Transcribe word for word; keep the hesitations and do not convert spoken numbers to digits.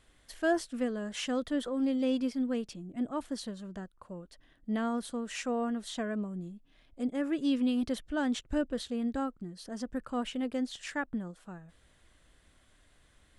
The first villa shelters only ladies-in-waiting and officers of that court, now so shorn of ceremony, and every evening it is plunged purposely in darkness as a precaution against shrapnel fire.